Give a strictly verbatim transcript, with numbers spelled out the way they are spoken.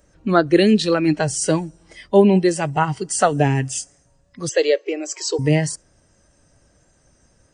numa grande lamentação ou num desabafo de saudades. Gostaria apenas que soubesse